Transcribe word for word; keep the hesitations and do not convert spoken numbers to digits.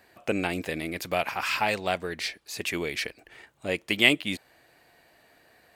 the ninth inning. It's about a high leverage situation. Like the Yankees